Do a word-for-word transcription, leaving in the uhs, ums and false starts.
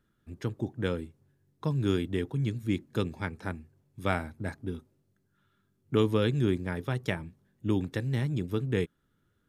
Trong cuộc đời, con người đều có những việc cần hoàn thành và đạt được. Đối với người ngại va chạm, luôn tránh né những vấn đề